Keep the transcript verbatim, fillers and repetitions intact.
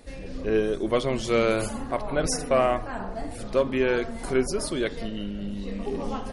Uważam, że partnerstwa w dobie kryzysu, jaki